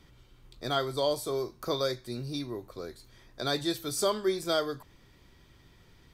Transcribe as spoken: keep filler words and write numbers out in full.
And I was also collecting hero clicks. And I just, for some reason, I rec